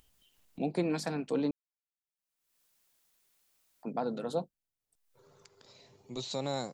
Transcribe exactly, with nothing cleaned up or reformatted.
ممكن مثلا تقول لي بعد الدراسة؟ بص انا